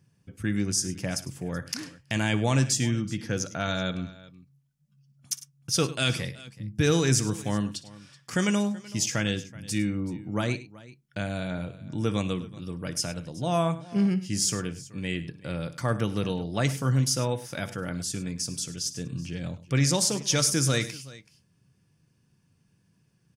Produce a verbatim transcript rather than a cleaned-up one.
previously cast before, and I wanted to because um so okay Bill is a reformed criminal. He's trying to do right, uh live on the the right side of the law. Mm-hmm. He's sort of made uh carved a little life for himself after, I'm assuming, some sort of stint in jail, but he's also just as like